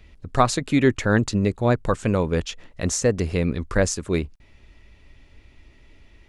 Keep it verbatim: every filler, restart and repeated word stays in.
The prosecutor turned to Nikolai Parfenovich and said to him impressively,